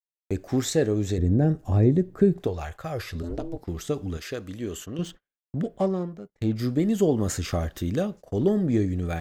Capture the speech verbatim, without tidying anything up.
Ve Coursera üzerinden aylık kırk dolar karşılığında bu kursa ulaşabiliyorsunuz. Bu alanda tecrübeniz olması şartıyla Columbia Üniversitesi